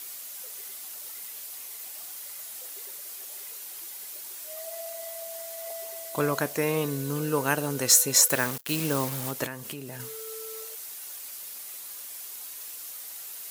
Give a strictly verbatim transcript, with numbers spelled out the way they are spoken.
Colócate en un lugar donde estés tranquilo o tranquila.